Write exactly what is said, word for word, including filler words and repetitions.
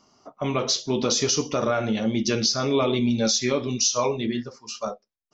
Amb l'explotació subterrània, mitjançant l'eliminació d'un sol nivell de fosfat.